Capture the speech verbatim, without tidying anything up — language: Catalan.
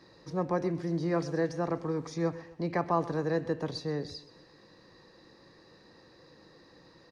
No pot infringir els drets de reproducció ni cap altre dret de tercers.